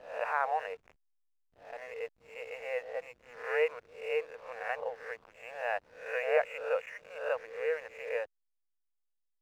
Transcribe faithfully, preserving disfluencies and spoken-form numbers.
harmonic. It is great with the fundamental frequency that actually looks very